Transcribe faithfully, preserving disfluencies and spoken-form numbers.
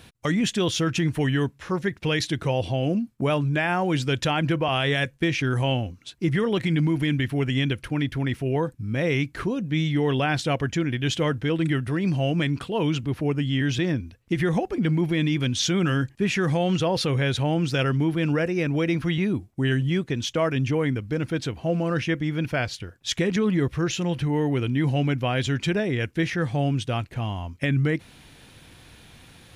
Are you still searching for your perfect place to call home? Well, now is the time to buy at Fisher Homes. If you're looking to move in before the end of twenty twenty-four, May could be your last opportunity to start building your dream home and close before the year's end. If you're hoping to move in even sooner, Fisher Homes also has homes that are move-in ready and waiting for you, where you can start enjoying the benefits of homeownership even faster. Schedule your personal tour with a new home advisor today at fisher homes dot com and make